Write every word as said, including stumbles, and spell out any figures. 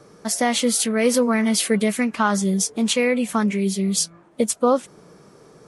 mustaches to raise awareness for different causes and charity fundraisers. It's both